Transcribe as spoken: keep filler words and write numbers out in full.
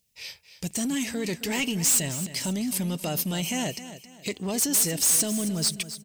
But then I heard a dragging sound coming from above my head. It was as if someone was